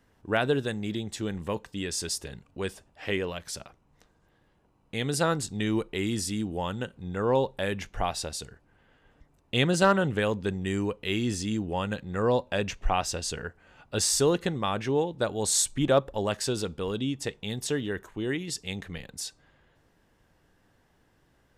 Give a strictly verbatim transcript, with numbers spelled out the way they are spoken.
rather than needing to invoke the assistant with Hey Alexa. Amazon's new A Z one Neural Edge Processor. Amazon unveiled the new A Z one Neural Edge Processor, a silicon module that will speed up Alexa's ability to answer your queries and commands.